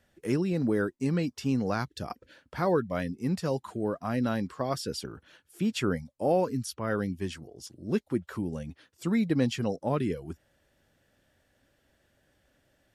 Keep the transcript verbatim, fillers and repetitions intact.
Alienware M eighteen laptop, powered by an Intel Core i nine processor, featuring awe-inspiring visuals, liquid cooling, three-dimensional audio with